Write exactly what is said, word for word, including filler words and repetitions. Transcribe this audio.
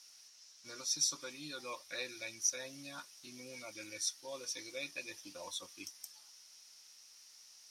Nello stesso periodo ella insegna in una delle scuole segrete dei filosofi.